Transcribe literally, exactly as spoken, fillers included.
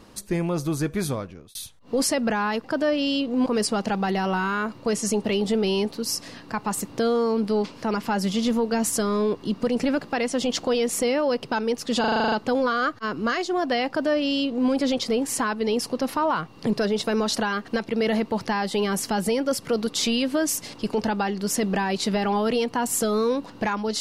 Os temas dos episódios. O Sebrae, daí começou a trabalhar lá com esses empreendimentos, capacitando, está na fase de divulgação e, por incrível que pareça, a gente conheceu equipamentos que já estão lá há mais de uma década e muita gente nem sabe, nem escuta falar. Então a gente vai mostrar na primeira reportagem as fazendas produtivas que com o trabalho do Sebrae tiveram a orientação para modificar